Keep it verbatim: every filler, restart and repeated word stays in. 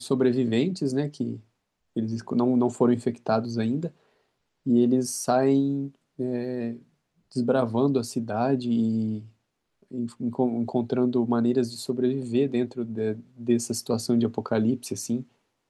sobreviventes, né, que eles não, não foram infectados ainda, e eles saem é, desbravando a cidade e encontrando maneiras de sobreviver dentro de, dessa situação de apocalipse, assim.